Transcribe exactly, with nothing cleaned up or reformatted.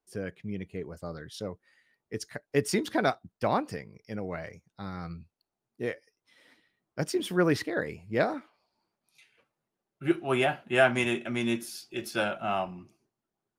to communicate with others. So it's, it seems kind of daunting in a way. Um, yeah, that seems really scary. Yeah. Well, yeah. Yeah. I mean, it, I mean, it's, it's a, um,